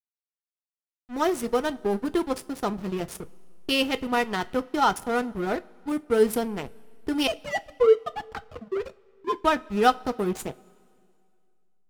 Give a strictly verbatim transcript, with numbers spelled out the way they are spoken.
মই জীৱনত বহুতো বস্তু চম্ভালি আছো, সেয়েহে তোমাৰ নাটকীয় আচৰণবোৰৰ মোৰ প্ৰয়োজন নাই। তুমি একেৰাহে কৰি থকা কামবোৰে মোক বৰ বিৰক্ত কৰিছে।